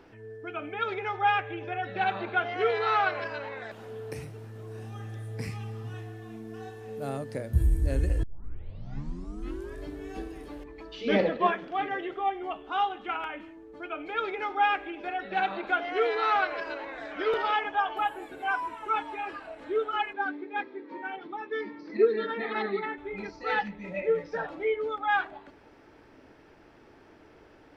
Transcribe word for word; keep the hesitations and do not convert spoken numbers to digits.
For the million Iraqis that are dead because you lied! Oh, okay. Yeah, Mister Bush, when are you going to apologize for the million Iraqis that are dead because you lied? You lied about weapons of mass destruction. You lied about connections to nine eleven. You lied about Iraq being a threat. You said me to Iraq.